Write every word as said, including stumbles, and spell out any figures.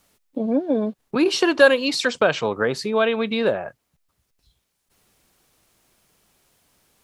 Mm-hmm. We should have done an Easter special, Gracie. Why didn't we do that?